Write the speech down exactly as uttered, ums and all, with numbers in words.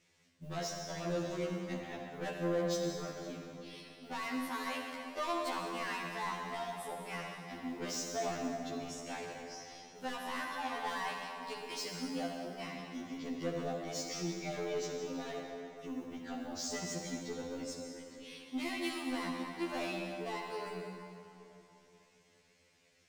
Must honor him and have reverence toward him. Bạn phải tôn trọng Ngài và nâng phục Ngài. And respond to his guidance. Và phản hồi lại những cái sự hướng dẫn của Ngài. If you can develop these three areas of your life, you will become more sensitive to the Holy Spirit. Nếu như mà quý vị là người